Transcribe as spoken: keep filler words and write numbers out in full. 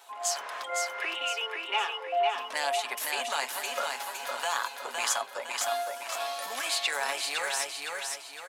Now, if she could feed my husband, that would be something. Moisturize yours.